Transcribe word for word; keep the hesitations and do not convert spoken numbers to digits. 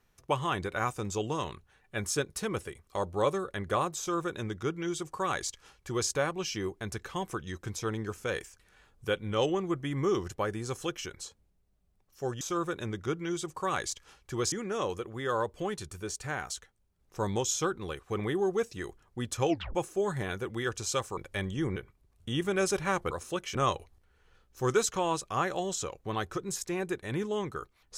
behind at Athens alone, and sent Timothy, our brother and God's servant in the good news of Christ, to establish you and to comfort you concerning your faith, that no one would be moved by these afflictions. For you, servant in the good news of Christ, to us you know that we are appointed to this task. For most certainly, when we were with you, we told you beforehand that we are to suffer, and you, even as it happened, affliction. No. For this cause I also, when I couldn't stand it any longer,